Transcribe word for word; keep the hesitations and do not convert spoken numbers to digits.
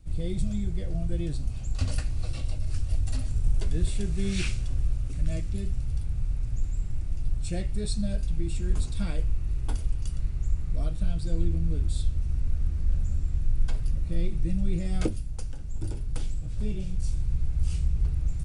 Occasionally you get one that isn't. This should be connected. Check this nut to be sure it's tight. A lot of times they'll leave them loose. Okay, then we have a fittings